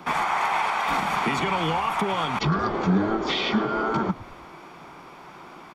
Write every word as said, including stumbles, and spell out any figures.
He's going to loft one.